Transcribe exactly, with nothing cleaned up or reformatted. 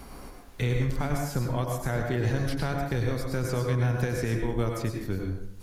Ebenfalls zum Ortsteil Wilhelmstadt gehört der sogenannte Seeburger Zipfel.